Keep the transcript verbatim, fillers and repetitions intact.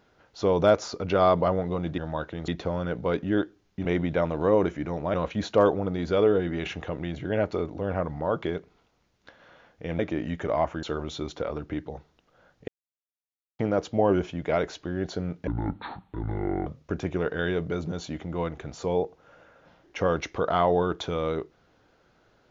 So that's a job. I won't go into marketing detail in it, but you're you maybe down the road, if you don't like, you know, if you start one of these other aviation companies, you're gonna have to learn how to market and make it. You could offer your services to other people. And that's more of if you got experience in, in, a, in a particular area of business, you can go and consult, charge per hour to